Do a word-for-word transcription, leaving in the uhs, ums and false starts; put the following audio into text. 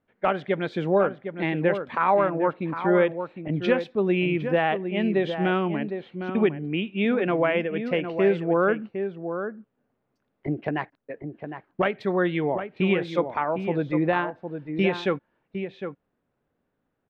God has given us His Word, and there's power in working through it. And just believe that in this moment, He would meet you in a way that would take His Word and connect it, and connect right to where you are. He is so powerful to do that. He is so. He is so.